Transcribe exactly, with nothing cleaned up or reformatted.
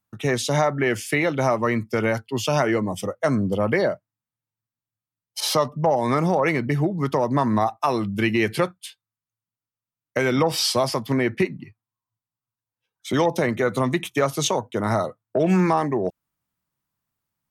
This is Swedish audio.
okej, okay, så här blev fel, det här var inte rätt och så här gör man för att ändra det. Så att barnen har inget behov av att mamma aldrig är trött. Eller låtsas att hon är pigg. Så jag tänker att de viktigaste sakerna här, om man då